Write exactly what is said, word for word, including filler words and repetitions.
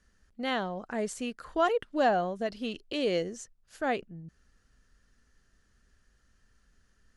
Now I see quite well that he is frightened.